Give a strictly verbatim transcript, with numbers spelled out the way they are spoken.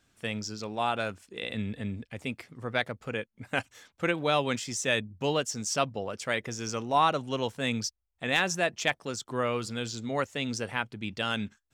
things. There's a lot of, and and I think Rebecca put it put it well when she said bullets and sub bullets, right? Because there's a lot of little things, and as that checklist grows, and there's more things that have to be done,